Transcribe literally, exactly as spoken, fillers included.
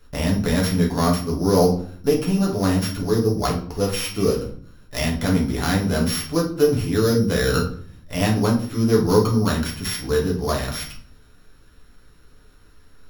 and passing across the world, they came at last to where the white cliffs stood, and coming behind them split them here and there, and went through their broken ranks to Slid at last.